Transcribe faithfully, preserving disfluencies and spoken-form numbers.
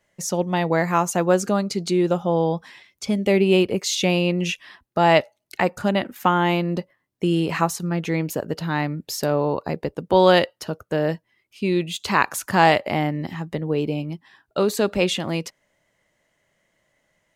I sold my warehouse. I was going to do the whole ten thirty-eight exchange, but I couldn't find the house of my dreams at the time. So I bit the bullet, took the huge tax cut, and have been waiting oh so patiently. To-